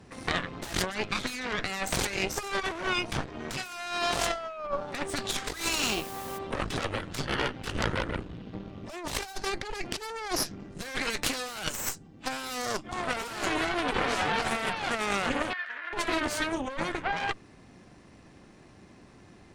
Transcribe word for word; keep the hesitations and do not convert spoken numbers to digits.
Right here, ass face. Go! That's a tree! Oh god, they're gonna kill us! They're gonna kill us! Help! Did you see the word?